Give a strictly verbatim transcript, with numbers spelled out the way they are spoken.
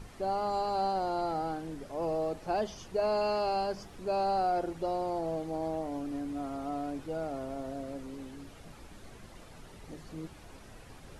سنگ آتش دست بر دامان مگر